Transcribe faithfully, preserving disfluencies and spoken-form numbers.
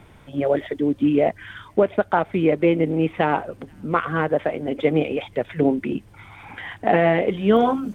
والحدودية والثقافية بين النساء، مع هذا فإن الجميع يحتفلون به. اليوم